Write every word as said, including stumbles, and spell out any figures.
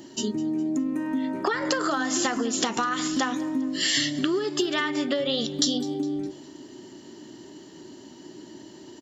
Quanto costa questa pasta? Due tirate d'orecchi.